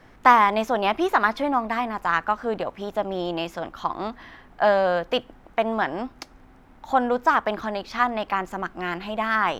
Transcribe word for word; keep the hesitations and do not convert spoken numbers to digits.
แต่ในส่วนนี้พี่สามารถช่วยน้องได้นะจ๊ะก็คือเดี๋ยวพี่จะมีในส่วนของเอ่อติดเป็นเหมือนคนรู้จักเป็นคอนเนคชันในการสมัครงานให้ได้